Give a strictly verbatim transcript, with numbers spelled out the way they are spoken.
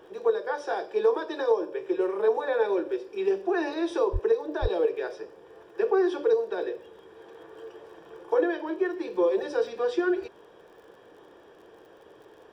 tipo en la casa, que lo maten a golpes, que lo remuelan a golpes. Y después de eso, pregúntale a ver qué hace. Después de eso, pregúntale. Poneme cualquier tipo en esa situación y